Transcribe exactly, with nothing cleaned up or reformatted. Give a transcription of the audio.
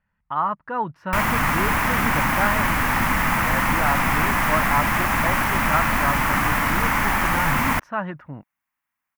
आपका उत्साह तो देख के ही लगता है। मैं भी आपके और आपके पेट के साथ काम करने के लिए कितना ही उत्साहित हूँ।